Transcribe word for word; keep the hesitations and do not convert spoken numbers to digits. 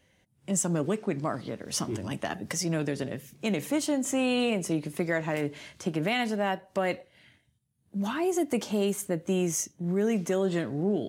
in some illiquid market or something mm-hmm. like that, because, you know, there's an inefficiency, and so you can figure out how to take advantage of that. But why is it the case that these really diligent rules